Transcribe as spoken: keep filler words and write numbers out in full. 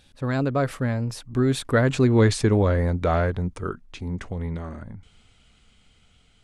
Surrounded by friends, Bruce gradually wasted away and died in thirteen twenty-nine.